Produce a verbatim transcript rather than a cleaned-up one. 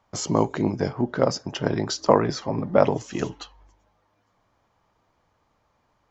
Smoking their hookahs and trading stories from the battlefield.